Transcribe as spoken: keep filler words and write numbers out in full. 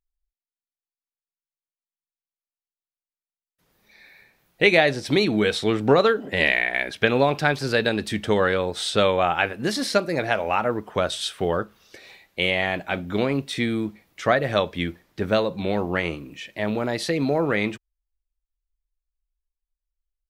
Hey guys, it's me, Whistler's brother, and it's been a long time since I've done a tutorial, so uh, I've, this is something I've had a lot of requests for, and I'm going to try to help you develop more range. And when I say more range,